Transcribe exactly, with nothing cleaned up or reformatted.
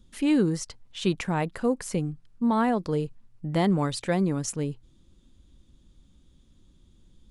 Confused, she tried coaxing, mildly, then more strenuously.